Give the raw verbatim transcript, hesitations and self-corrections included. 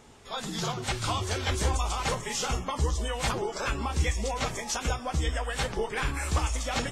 Can't tell them some are hard official, but push me on a hook and man get more attention than what they are when they go plan. Party